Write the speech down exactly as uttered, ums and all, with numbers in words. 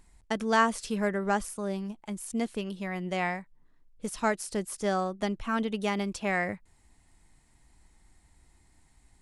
At last he heard a rustling and sniffing here and there. His heart stood still, then pounded again in terror.